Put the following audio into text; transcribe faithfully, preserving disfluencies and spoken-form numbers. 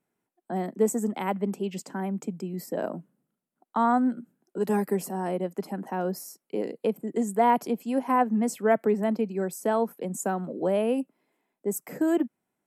Uh, this is an advantageous time to do so. On the darker side of the tenth house if, is that if you have misrepresented yourself in some way, this could